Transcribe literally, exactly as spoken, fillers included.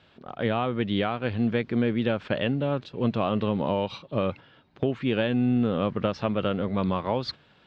ja, über die Jahre hinweg immer wieder verändert, unter anderem auch äh, Profirennen, aber das haben wir dann irgendwann mal raus.